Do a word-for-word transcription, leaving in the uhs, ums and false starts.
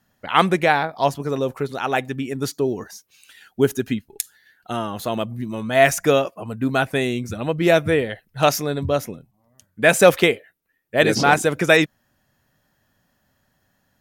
I'm the guy, also because I love Christmas, I like to be in the stores with the people. Um, so I'm going to mask up. I'm going to do my things. And I'm going to be out there hustling and bustling. That's self-care. That yes, is my self, because I